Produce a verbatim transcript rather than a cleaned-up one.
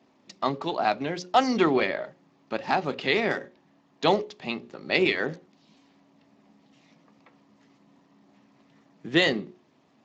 Uncle Abner's underwear. But have a care, don't paint the mayor. Then